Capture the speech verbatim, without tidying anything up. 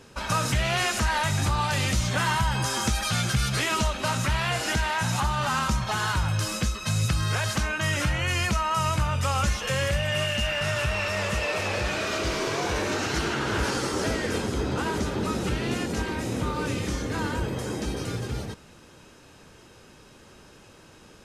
A gépek ma is ránk villognak egyre a lámpán, repülni hív a magas ég. Várnak a gépek ma is ránk.